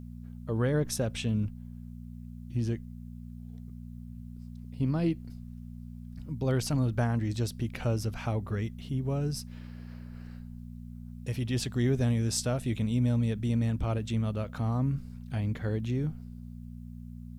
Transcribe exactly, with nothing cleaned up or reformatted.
a rare exception. He's a he might blur some of those boundaries just because of how great he was. If you disagree with any of this stuff, you can email me at be a man pod at gmail dot com. I encourage you.